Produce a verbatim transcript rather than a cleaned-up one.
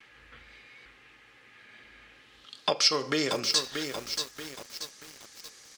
Absorberend. Absorberend. Absorberend.